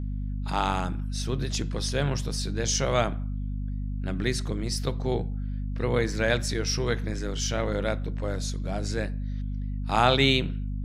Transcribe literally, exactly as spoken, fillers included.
A sudeći po svemu što se dešava na Bliskom istoku, prvo, Izraelci još uvek ne završavaju rat u pojasu Gaze, ali